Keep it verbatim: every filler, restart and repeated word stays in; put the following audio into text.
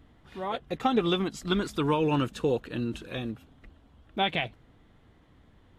right? It kind of limits limits the roll-on of torque and and. Okay.